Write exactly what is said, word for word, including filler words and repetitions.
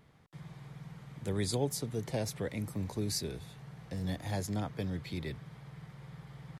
The results of the test were inconclusive, and it has not been repeated.